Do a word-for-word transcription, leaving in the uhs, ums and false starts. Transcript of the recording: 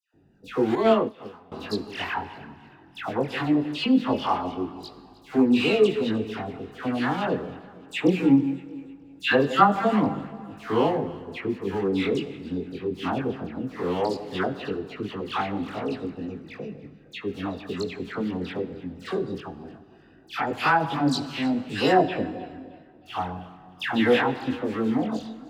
The world took that. What kind of people are we to engage in this type of criminality? Thinking that's not criminal. After all, the people who engage in this is microfinance are all intellectual people of high intelligence and education. We can also look at criminal service in the prison somewhere. I try to understand their trend, uh, and they're asking for remorse.